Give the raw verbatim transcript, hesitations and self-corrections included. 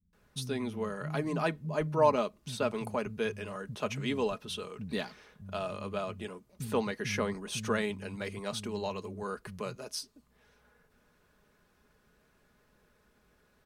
things where, I mean, I, I brought up Seven quite a bit in our Touch of Evil episode. Yeah. Uh, about, you know, filmmakers showing restraint and making us do a lot of the work, but that's...